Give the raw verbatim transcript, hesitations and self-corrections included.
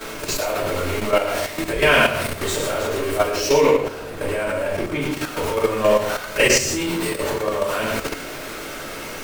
stata per la lingua italiana, in questo caso devi fare solo italiana, ma anche qui occorrono testi e occorrono anche